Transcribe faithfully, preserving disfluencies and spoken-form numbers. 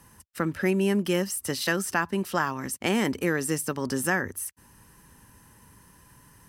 From premium gifts to show-stopping flowers and irresistible desserts,